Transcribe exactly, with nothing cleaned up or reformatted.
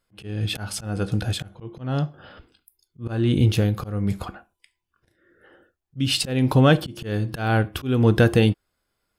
که شخصا ازتون تشکر کنم، ولی اینجا این کارو میکنم. بیشترین کمکی که در طول مدت این